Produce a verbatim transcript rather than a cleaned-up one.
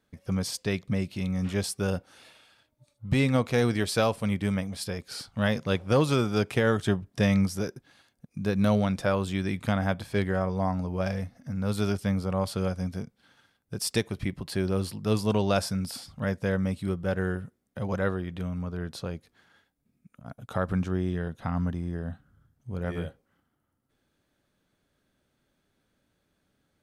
the mistake making and just the being okay with yourself when you do make mistakes, right? Like those are the character things that that no one tells you, that you kind of have to figure out along the way. And those are the things that also I think that that stick with people too. Those those little lessons right there make you a better at whatever you're doing, whether it's like carpentry or comedy or whatever. Yeah.